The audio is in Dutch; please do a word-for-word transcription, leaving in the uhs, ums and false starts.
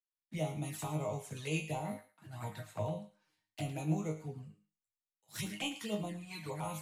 ja, mijn vader overleed daar aan een hartaanval. En mijn moeder kon op geen enkele manier door haar